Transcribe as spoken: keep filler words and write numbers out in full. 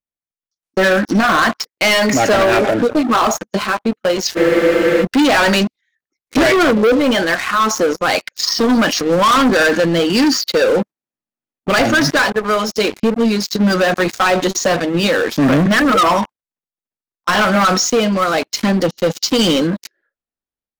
they're not. And not so Moving Mouse is a happy place for to be at. I mean, people right. are living in their houses like so much longer than they used to. When mm-hmm. I first got into real estate, people used to move every five to seven years. Mm-hmm. But now, I don't know, I'm seeing more like ten to fifteen.